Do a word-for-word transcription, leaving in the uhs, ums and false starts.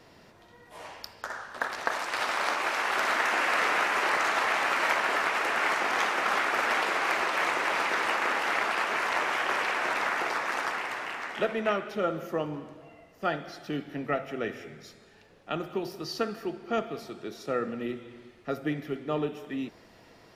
Let me now turn from thanks to congratulations. And of course, the central purpose of this ceremony has been to acknowledge the